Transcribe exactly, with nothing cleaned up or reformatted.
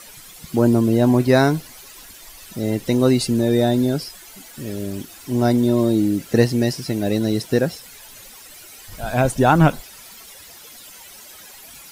Bueno, me llamo Jan, eh, tengo diecinueve años, eh, un año y tres meses en Arena y Esteras. Ja, er heißt Jan, hat